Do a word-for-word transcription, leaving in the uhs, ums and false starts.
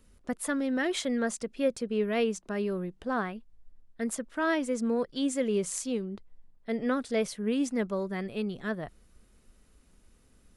But some emotion must appear to be raised by your reply, and surprise is more easily assumed and not less reasonable than any other.